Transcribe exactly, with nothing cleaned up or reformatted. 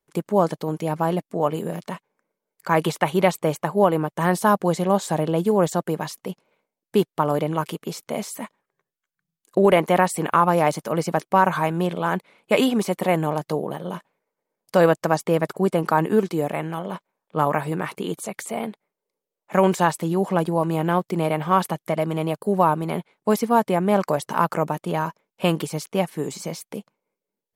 puolta tuntia vaille puoliyötä. Kaikista hidasteista huolimatta hän saapuisi lossarille juuri sopivasti, pippaloiden lakipisteessä. Uuden terassin avajaiset olisivat parhaimmillaan ja ihmiset rennolla tuulella. Toivottavasti eivät kuitenkaan yltiörennolla, Laura hymähti itsekseen. Runsaasti juhlajuomia nauttineiden haastatteleminen ja kuvaaminen voisi vaatia melkoista akrobatiaa henkisesti ja fyysisesti.